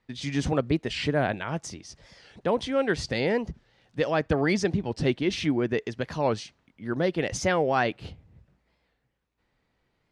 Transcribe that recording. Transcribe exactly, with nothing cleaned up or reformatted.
that you just want to beat the shit out of Nazis. Don't you understand that, like, the reason people take issue with it is because you're making it sound like